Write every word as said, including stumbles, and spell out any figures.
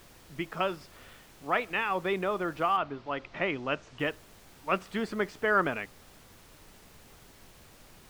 because right now they know their job is like, hey, let's get, let's do some experimenting.